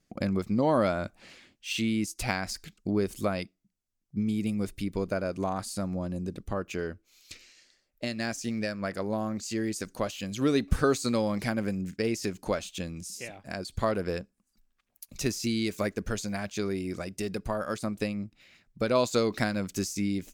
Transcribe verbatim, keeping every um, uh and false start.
And with Nora, she's tasked with like meeting with people that had lost someone in the departure and asking them like a long series of questions, really personal and kind of invasive questions yeah. as part of it, to see if like the person actually like did depart or something, but also kind of to see if